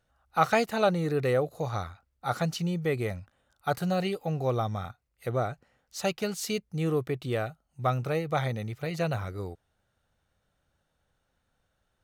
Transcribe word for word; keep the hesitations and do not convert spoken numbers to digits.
आखाय थालानि रोदायाव खहा, आखान्थिनि बेगें, आथोनारि अंग लामा, एबा साइकेल सीट निउर'पेटीआ बांद्राय बाहायनायनिफ्राय जानो हागौ।